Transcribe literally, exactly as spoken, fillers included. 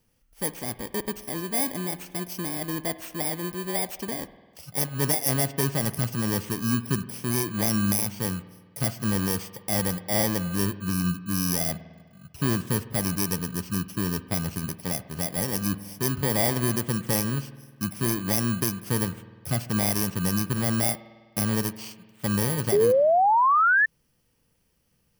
And that's that's mad, and that's mad, and that's today. And that's based on a customer list that you could create one massive customer list out of all of the, the, the, uh, pooled first-party data that this new tool is promising to collect. Is that right? Like you input all of your different things, you create one big sort of custom audience, and then you can run that analytics from there? Is that right?